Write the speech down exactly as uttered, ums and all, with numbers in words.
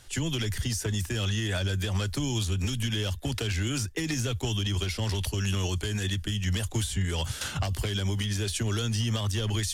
de la crise sanitaire liée à la dermatose nodulaire contagieuse et les accords de libre-échange entre l'Union européenne et les pays du Mercosur. Après la mobilisation lundi et mardi à Bressuire,